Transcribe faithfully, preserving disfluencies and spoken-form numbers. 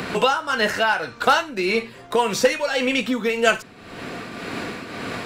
Va a manejar Candy con Sableye, Mimikyu, Gengar